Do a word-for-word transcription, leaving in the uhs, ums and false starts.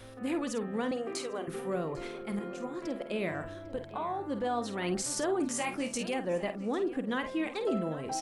There was a running to and fro, and a draught of air, but all the bells rang so exactly together that one could not hear any noise.